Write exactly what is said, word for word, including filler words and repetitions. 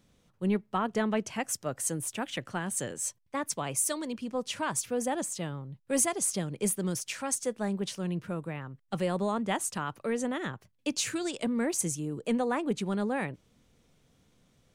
when you're bogged down by textbooks and structure classes. That's why so many people trust Rosetta Stone. Rosetta Stone is the most trusted language learning program, available on desktop or as an app. It truly immerses you in the language you want to learn.